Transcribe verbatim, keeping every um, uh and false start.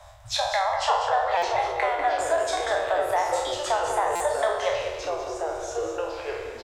trong đó trọng tâm là nâng cao năng suất, chất lượng và giá trị trong sản xuất nông nghiệp.